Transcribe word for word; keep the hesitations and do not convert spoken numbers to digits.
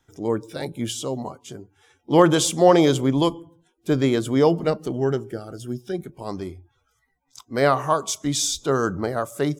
Lord, thank you so much. And Lord, this morning as we look to Thee, as we open up the Word of God, as we think upon Thee, may our hearts be stirred. May our faith